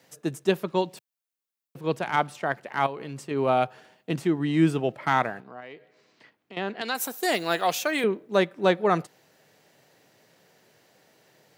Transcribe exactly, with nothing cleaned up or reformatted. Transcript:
It's difficult to, difficult to abstract out into a, into a reusable pattern, right? And and that's the thing. Like I'll show you like like what I'm